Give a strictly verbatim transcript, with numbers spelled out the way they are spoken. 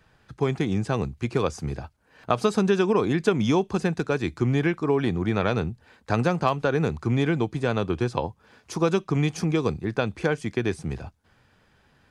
포인트 인상은 비켜갔습니다. 앞서 선제적으로 일 점 이오 퍼센트까지 금리를 끌어올린 우리나라는 당장 다음 달에는 금리를 높이지 않아도 돼서 추가적 금리 충격은 일단 피할 수 있게 됐습니다.